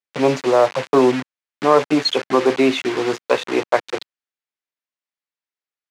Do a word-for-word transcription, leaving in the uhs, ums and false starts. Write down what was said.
Peninsula, Haiphong, northeast of Mogadishu was especially affected.